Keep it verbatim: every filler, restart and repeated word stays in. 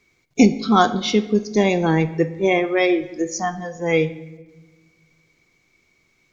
In partnership with Daylight, the pair raised the San Jose